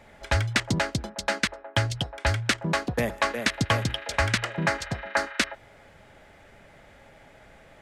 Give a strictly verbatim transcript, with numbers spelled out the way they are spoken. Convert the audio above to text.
Back, back, back.